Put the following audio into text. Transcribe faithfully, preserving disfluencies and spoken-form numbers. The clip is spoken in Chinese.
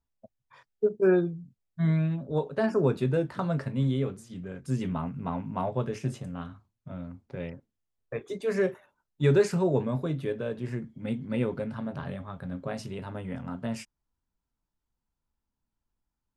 就是嗯，我但是我觉得他们肯定也有自己的自己忙忙忙活的事情啦。嗯，对，对，这就是有的时候我们会觉得就是没没有跟他们打电话，可能关系离他们远了，但是。